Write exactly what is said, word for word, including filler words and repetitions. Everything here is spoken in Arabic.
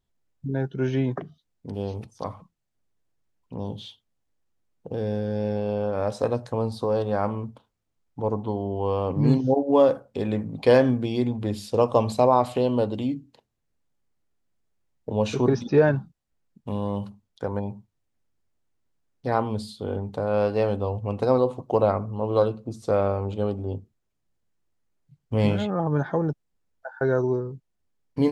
نيتروجين. جامد صح. ماشي. آه، أسألك كمان سؤال يا عم برضو. آه، مم. مين هو اللي كان بيلبس رقم سبعة في ريال مدريد ومشهور بيه؟ كريستيانو. مم. تمام. يا عم الس- انت جامد اهو، ما انت جامد اهو في الكورة يا عم، ما بيقول عليك لسه مش جامد ليه؟ ماشي. آه، بنحاول نتابع حاجة. مين